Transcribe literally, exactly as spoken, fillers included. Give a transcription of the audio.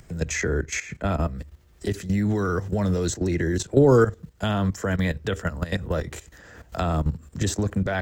in the church, um, if you were one of those leaders, or um, framing it differently, like um, just looking back